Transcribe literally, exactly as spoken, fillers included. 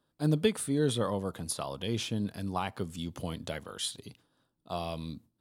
And the big fears are over consolidation and lack of viewpoint diversity. Um,